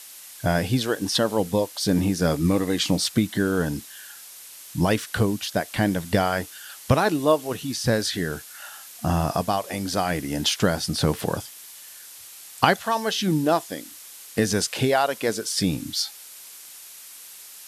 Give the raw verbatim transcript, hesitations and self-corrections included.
Uh, he's written several books, and he's a motivational speaker and life coach, that kind of guy. But I love what he says here uh, about anxiety and stress and so forth. I promise you nothing is as chaotic as it seems.